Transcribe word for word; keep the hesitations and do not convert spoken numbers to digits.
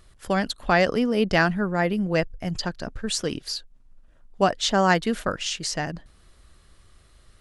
Florence quietly laid down her riding whip and tucked up her sleeves. "What shall I do first?" she said.